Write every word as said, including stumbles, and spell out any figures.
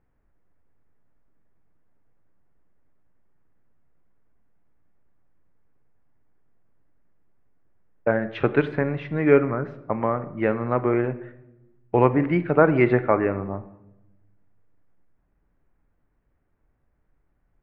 Yani çadır senin işini görmez ama yanına böyle olabildiği kadar yiyecek al yanına.